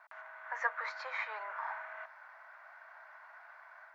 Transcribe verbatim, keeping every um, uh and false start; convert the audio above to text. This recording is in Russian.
Запусти фильм.